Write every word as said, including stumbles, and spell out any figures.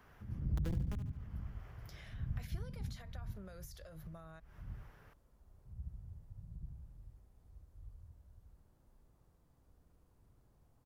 I feel like I've checked off most of my...